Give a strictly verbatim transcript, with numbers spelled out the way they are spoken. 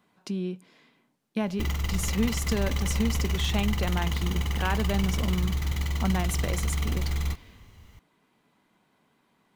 die, ja, die, das, höchste, das höchste Geschenk der Magie, gerade wenn es um Online-Spaces geht.